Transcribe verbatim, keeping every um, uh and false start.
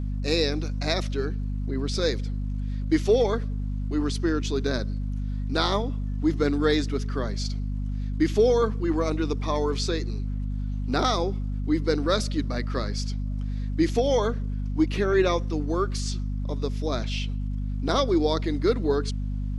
and after we were saved. Before, we were spiritually dead. Now, we've been raised with Christ. Before, we were under the power of Satan. Now, we've been rescued by Christ. Before, we carried out the works of the flesh. Now we walk in good works